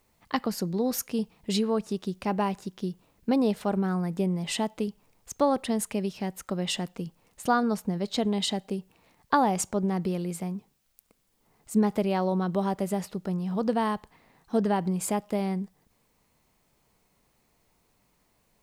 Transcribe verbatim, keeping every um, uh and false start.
ako sú blúzky, životíky, kabátiky, menej formálne denné šaty, spoločenské vychádzkové šaty, slávnostné večerné šaty, ale aj spodná bielizeň. Z materiálov má bohaté zastúpenie hodváb, hodvábny satén,